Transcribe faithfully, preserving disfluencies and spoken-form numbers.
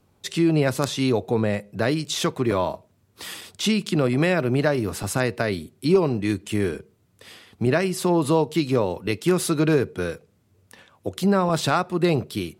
地球に優しいお米、第一食料。地域の夢ある未来を支えたいイオン琉球。未来創造企業レキオスグループ。沖縄シャープ電機。